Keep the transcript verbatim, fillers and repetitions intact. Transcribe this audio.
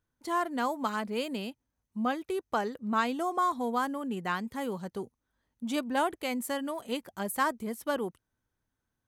બે હજાર નવમાં રેને મલ્ટિપલ માયલોમા હોવાનું નિદાન થયું હતું, જે બ્લડ કેન્સરનું એક અસાધ્ય સ્વરૂપ છે.